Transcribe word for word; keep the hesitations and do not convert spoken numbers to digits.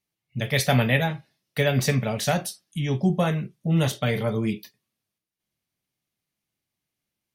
D'aquesta manera, queden sempre alçats i ocupen un espai reduït.